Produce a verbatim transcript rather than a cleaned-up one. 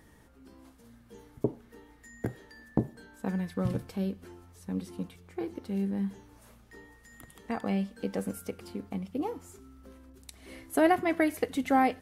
So I have a nice roll of tape, so I'm just going to drape it over. That way it doesn't stick to anything else. So I left my bracelet to dry